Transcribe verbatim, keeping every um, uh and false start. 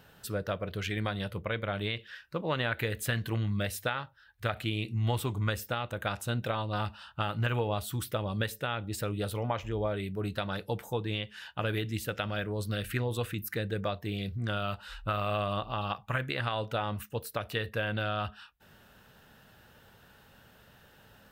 sveta, pretože Rímania to prebrali. To bolo nejaké centrum mesta, taký mozog mesta, taká centrálna nervová sústava mesta, kde sa ľudia zhromažďovali, boli tam aj obchody, ale viedli sa tam aj rôzne filozofické debaty a prebiehal tam v podstate ten